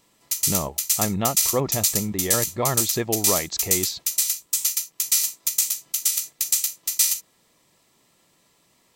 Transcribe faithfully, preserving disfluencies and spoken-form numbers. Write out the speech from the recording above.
No, I'm not protesting the Eric Garner civil rights case.